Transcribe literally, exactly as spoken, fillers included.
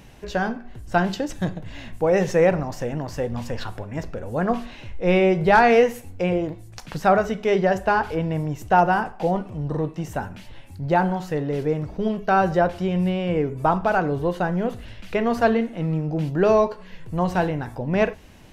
Chan Sánchez, puede ser, no sé, no sé, no sé japonés, pero bueno, eh, ya es, eh, pues ahora sí que ya está enemistada con Ruti-san. Ya no se le ven juntas, ya tiene, van para los dos años que no salen en ningún vlog, no salen a comer.